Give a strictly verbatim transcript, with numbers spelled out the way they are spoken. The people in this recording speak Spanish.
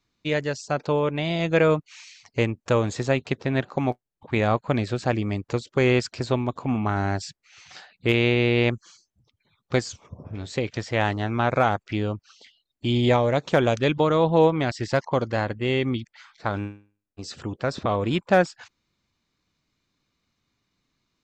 día ya está todo negro, entonces hay que tener como cuidado con esos alimentos, pues que son ma- como más, eh, pues no sé, que se dañan más rápido. Y ahora que hablas del borojo, me haces acordar de mi, o sea, mis frutas favoritas.